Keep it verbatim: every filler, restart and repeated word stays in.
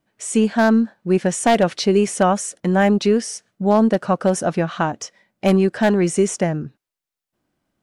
Sea ham, with a side of chili sauce and lime juice, warm the cockles of your heart, and you can't resist them.